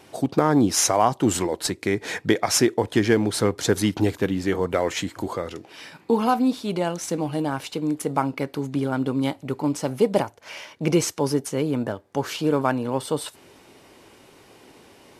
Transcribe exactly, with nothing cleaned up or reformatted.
Chutnání salátu z lociky by asi otěže musel převzít některý z jeho dalších kuchařů. U hlavních jídel si mohli návštěvníci banketu v Bílém domě dokonce vybrat. K dispozici jim byl pošírovaný losos